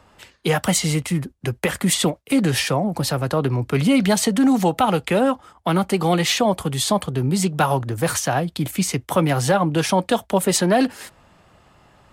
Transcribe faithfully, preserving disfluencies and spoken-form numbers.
Et après ses études de percussion et de chant au Conservatoire de Montpellier, eh bien c'est de nouveau par le chœur, en intégrant les chantres du Centre de musique baroque de Versailles, qu'il fit ses premières armes de chanteur professionnel.